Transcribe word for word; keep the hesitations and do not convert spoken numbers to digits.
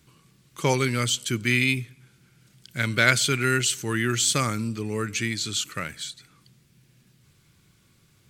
calling us to be ambassadors for your Son, the Lord Jesus Christ.